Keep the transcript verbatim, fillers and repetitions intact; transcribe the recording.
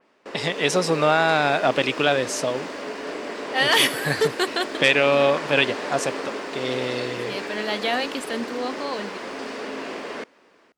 Eso sonó a, a película de Saw. pero, pero ya, acepto que... Sí, pero la llave que está en tu ojo...